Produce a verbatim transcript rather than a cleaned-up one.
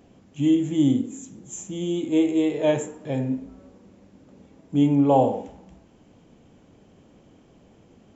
G V C A A S and MinLaw